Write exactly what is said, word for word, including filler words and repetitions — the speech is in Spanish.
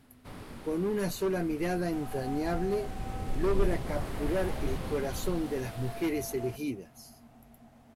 Con una sola mirada entrañable logra capturar el corazón de las mujeres elegidas.